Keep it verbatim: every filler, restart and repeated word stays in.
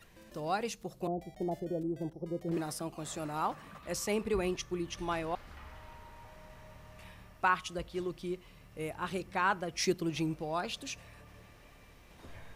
por quanto se materializam por determinação constitucional, é sempre o ente político maior, parte daquilo que é, arrecada a título de impostos.